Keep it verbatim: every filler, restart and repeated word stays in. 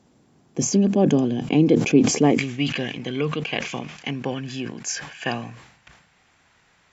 The Singapore dollar ended trade slightly weaker in the local platform and bond yields fell.